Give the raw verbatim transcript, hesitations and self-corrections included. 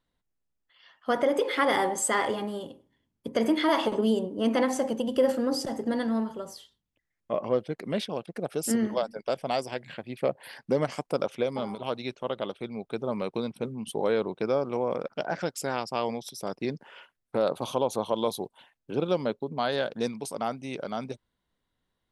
هو تلاتين حلقة بس ع- يعني ال تلاتين حلقة حلوين، يعني انت نفسك هتيجي كده في النص هتتمنى ان هو ما يخلصش. اه هو الفكرة ماشي، هو الفكرة في بس بالوقت، امم. انت عارف انا عايز حاجة خفيفة. دايما حتى الافلام لما اه. الواحد يجي يتفرج على فيلم وكده، لما يكون الفيلم صغير وكده اللي هو اخرك ساعة، ساعة ونص، ساعتين، ف- فخلاص هخلصه. غير لما يكون معايا، لان بص انا عندي انا عندي